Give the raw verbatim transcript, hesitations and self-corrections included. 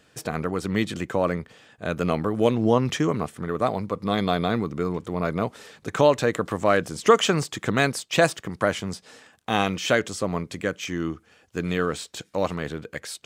Stander was immediately calling uh, the number one one two. I'm not familiar with that one, but nine nine nine would be the one I'd know. The call taker provides instructions to commence chest compressions and shout to someone to get you the nearest automated external